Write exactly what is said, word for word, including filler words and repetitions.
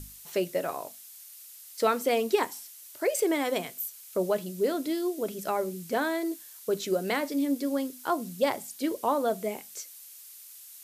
faith at all. So I'm saying, yes, praise him in advance for what he will do, what he's already done, what you imagine him doing. Oh, yes, do all of that.